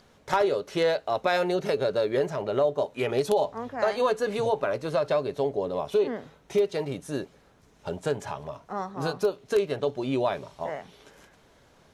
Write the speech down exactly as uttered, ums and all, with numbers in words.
它有贴呃 BioNTech 的原厂的 logo 也没错。Okay. 那因为这批货本来就是要交给中国的嘛，所以贴简体字很正常嘛。嗯，这这这一点都不意外嘛。哦。对。